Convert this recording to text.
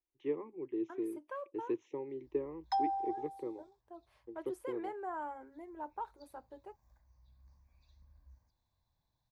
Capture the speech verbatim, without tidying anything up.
dirhams ou les, Ah, mais c'est top, les hein? sept cent mille dirhams? Oui, Ouais, c'est exactement. vraiment top. Bah, tu sais, Exactement. même, euh, même l'appart, ça peut être